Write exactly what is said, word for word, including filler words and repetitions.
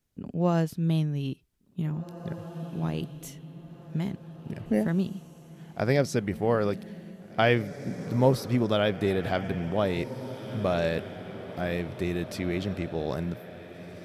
was mainly, you know, yeah. white men yeah. for me. I think I've said before, like, I've most people that I've dated have been white, but I've dated two Asian people, and